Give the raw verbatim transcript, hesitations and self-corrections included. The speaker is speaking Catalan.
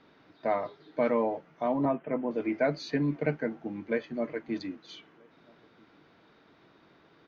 Però a una altra modalitat sempre que en compleixin els requisits.